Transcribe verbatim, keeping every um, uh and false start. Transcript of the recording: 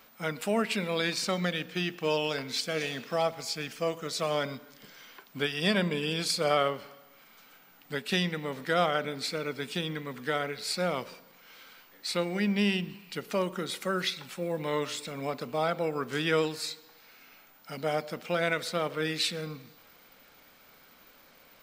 Unfortunately, so many people in studying prophecy focus on the enemies of the kingdom of God instead of the kingdom of God itself. So we need to focus first and foremost on what the Bible reveals about the plan of salvation